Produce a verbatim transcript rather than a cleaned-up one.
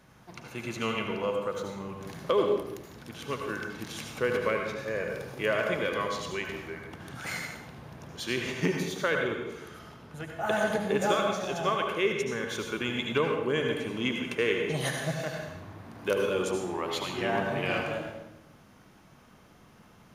I think he's going into love pretzel mode. Oh, he just went for, he just tried to bite his head. Yeah, I think that mouse is way too big. See, he just tried to. He's like, ah, it's not, it's not a cage match, so you don't win if you leave the cage. that, that was a little wrestling. Yeah, yeah.